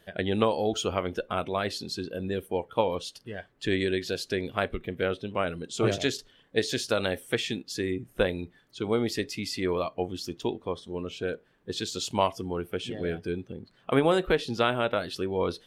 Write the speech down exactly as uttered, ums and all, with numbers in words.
and you're not also having to add licenses and therefore cost yeah. to your existing hyper-converged environment. So yeah. it's just it's just an efficiency thing. So when we say T C O, that obviously total cost of ownership, it's just a smarter, more efficient yeah, way yeah. of doing things. I mean, one of the questions I had actually was,